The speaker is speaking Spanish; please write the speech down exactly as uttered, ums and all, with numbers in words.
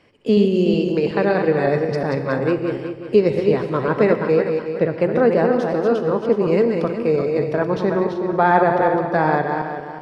Y mi hija era la primera vez que estaba en Madrid y decía, mamá, pero qué, pero qué enrollados todos, ¿no? Qué bien, porque entramos en un bar a preguntar